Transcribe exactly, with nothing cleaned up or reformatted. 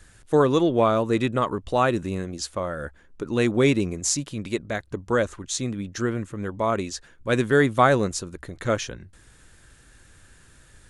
For a little while they did not reply to the enemy's fire, but lay waiting and seeking to get back the breath which seemed to be driven from their bodies by the very violence of the concussion.